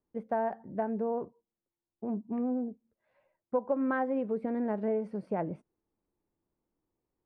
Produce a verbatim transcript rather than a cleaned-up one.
le está dando un, un poco más de difusión en las redes sociales.